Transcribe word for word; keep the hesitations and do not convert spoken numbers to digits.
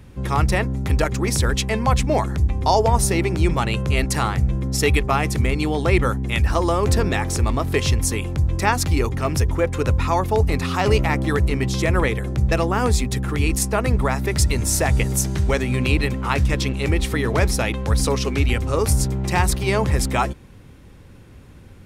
content, conduct research, and much more, all while saving you money and time. Say goodbye to manual labor and hello to maximum efficiency. Taskio comes equipped with a powerful and highly accurate image generator that allows you to create stunning graphics in seconds. Whether you need an eye-catching image for your website or social media posts, Taskio has got